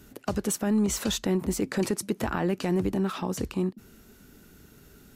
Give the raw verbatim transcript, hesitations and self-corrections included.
Aber das war ein Missverständnis. Ihr könnt jetzt bitte alle gerne wieder nach Hause gehen.